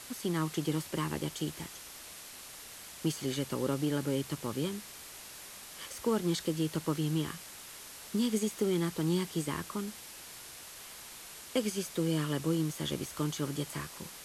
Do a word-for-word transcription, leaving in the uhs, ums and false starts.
Musí naučiť rozprávať a čítať. Myslíš, že to urobí, lebo jej to poviem? Skôr, než keď jej to poviem ja. Neexistuje na to nejaký zákon? Existuje, ale bojím sa, že by skončil v decáku.